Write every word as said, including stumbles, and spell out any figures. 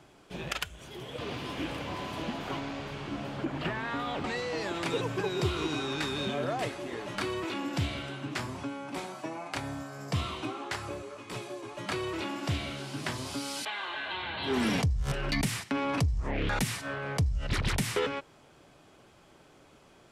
Down in the hood. All right, here.